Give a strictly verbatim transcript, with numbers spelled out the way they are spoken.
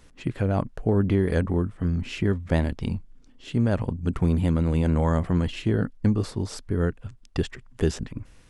She cut out poor dear Edward from sheer vanity. She meddled between him and Leonora from a sheer imbecile spirit of district visiting.